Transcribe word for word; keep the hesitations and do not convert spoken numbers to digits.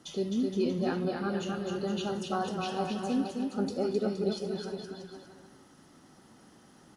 Stimmen, die in der amerikanischen Präsidentschaftswahl entscheidend sind, konnte er jedoch nicht.